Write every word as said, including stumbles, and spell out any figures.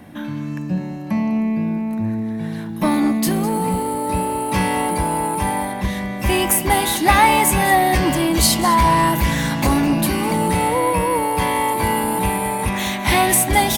Und du wiegst mich leise in den Schlaf und du hältst mich